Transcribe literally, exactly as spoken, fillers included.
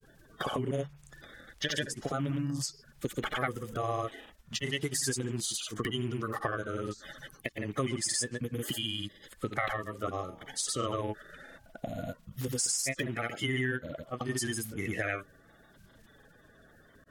Coda, Jesse Plemons for the Power of the Dog, J K. Simmons for being the Ricardos, and Cody Smith for the Power of the Dog. So, uh, the second out here, uh, obviously, is that we have